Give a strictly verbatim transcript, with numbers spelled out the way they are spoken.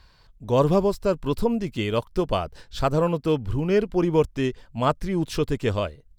গর্ভাবস্থার প্রথম দিকে রক্তপাত সাধারণত ভ্রূণের পরিবর্তে মাতৃ উৎস থেকে হয়।